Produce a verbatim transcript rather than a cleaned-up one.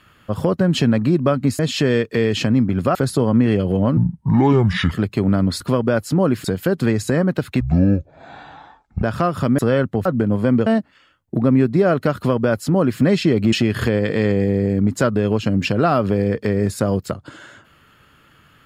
הערכות הן שנגיד בנק ישראל שנים בלבד, פרופסור אמיר ירון לא ימשיך לכהונה נוספת כבר בעצמו לפספת ויסיים את תפקידו לאחר חמש ישראל פרופסור בנובמבר. הוא גם יודיע על כך כבר בעצמו לפני שיגיש מצד ראש הממשלה ושר האוצר.